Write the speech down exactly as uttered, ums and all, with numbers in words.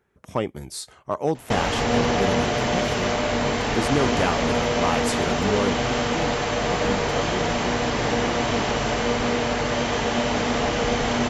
appointments are old-fashioned. There's no doubt that our lives here are more